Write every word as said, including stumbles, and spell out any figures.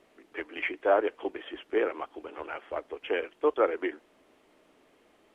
pubblicitaria, come si spera, ma come non è affatto certo, sarebbe il